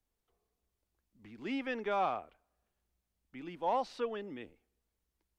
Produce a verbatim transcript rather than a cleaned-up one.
Believe in God. Believe also in me.